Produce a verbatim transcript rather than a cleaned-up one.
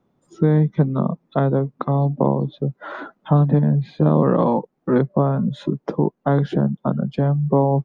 Schechner and Campos contain several references to action and jumbo film.